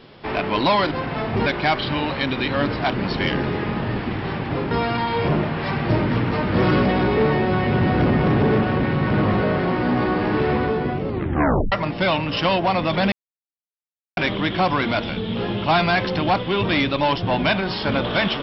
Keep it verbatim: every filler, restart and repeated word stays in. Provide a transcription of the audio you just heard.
that will lower the capsule into the Earth's atmosphere. Films show one of the many recovery methods, climax to what will be the most momentous and adventurous